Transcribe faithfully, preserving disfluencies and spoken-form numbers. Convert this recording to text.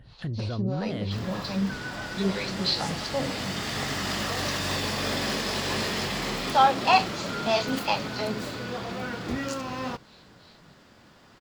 And the man So X, there's an X.